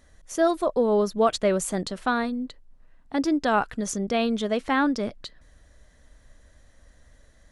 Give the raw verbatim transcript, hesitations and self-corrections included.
Silver ore was what they were sent to find, and in darkness and danger they found it.